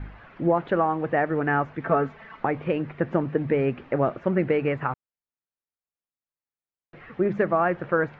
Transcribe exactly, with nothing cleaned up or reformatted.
watch along with everyone else, because I think that something big, well, something big is happening. We've survived the first